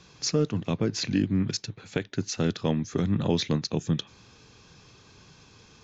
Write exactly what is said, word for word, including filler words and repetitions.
Freizeit- und Arbeitsleben ist der perfekte Zeitraum für einen Auslandsaufenthalt.